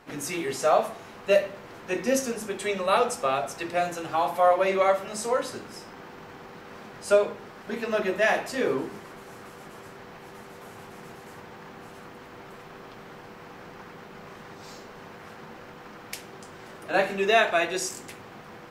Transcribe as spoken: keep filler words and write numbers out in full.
you can see it yourself, that the distance between the loud spots depends on how far away you are from the sources. So we can look at that too. And I can do that by just